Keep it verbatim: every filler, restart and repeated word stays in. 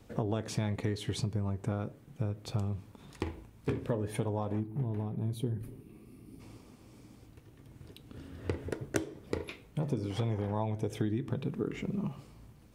a Lexan case or something like that, that uh, it'd probably fit a lot, a lot nicer. Not that there's anything wrong with the three D printed version, though.